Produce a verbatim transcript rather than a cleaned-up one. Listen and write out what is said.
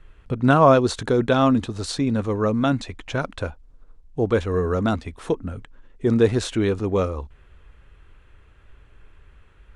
But now I was to go down into the scene of a romantic chapter, or better a romantic footnote, in the history of the world.